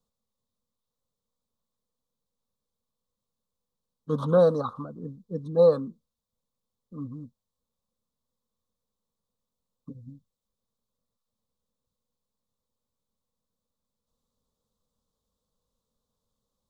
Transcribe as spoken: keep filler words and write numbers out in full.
ادمان يا احمد، إد- ادمان. مهم. مهم.